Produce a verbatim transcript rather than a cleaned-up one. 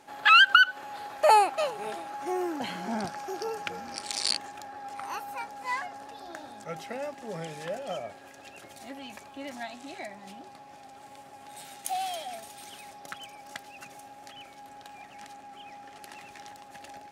A trampoline, yeah. Izzy's getting right here, honey.